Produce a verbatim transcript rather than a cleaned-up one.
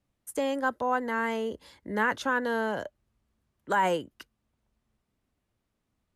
staying up all night, not trying to, like,